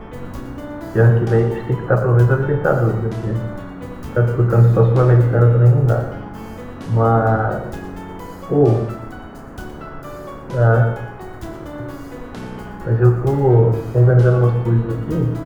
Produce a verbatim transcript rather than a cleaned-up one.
E ano que vem a gente tem que estar pelo menos a Libertadores, porque tá disputando só Sul-Americana também não dá. Mas, pô, é, mas eu tô organizando umas coisas aqui.